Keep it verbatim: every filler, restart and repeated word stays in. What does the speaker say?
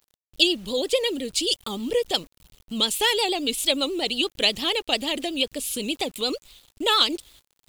ఈ భోజనం రుచి అమృతం. మసాలాల మిశ్రమం మరియు ప్రధాన పదార్థం యొక్క సున్నితత్వం నా